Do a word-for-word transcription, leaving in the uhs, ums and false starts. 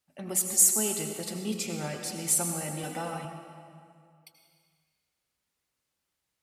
and was persuaded that a meteorite lay somewhere nearby.